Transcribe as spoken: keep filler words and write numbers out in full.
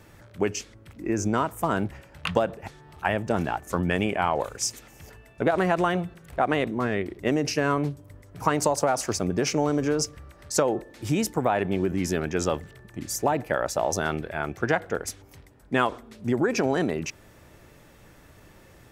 which is not fun, but I have done that for many hours. I've got my headline, got my, my image down. Clients also asked for some additional images. So he's provided me with these images of these slide carousels and, and projectors. Now, the original image